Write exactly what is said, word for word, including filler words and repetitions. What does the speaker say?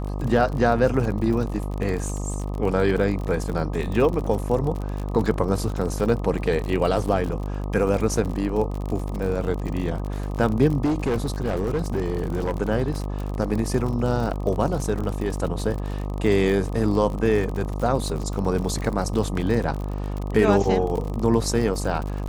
ya, ya verlos en vivo es, es una vibra impresionante. Yo me conformo con que pongan sus canciones porque igual las bailo, pero verlos en vivo, uf, me derretiría. También vi que esos creadores de, de Love the nineties también hicieron una, o van a hacer una fiesta, no sé, que es el Love de, de two thousands, como de música más dos milera. Pero no lo sé, o sea,